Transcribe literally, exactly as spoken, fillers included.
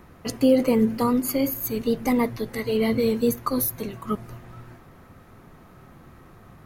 A partir de entonces se editan la totalidad de discos del grupo.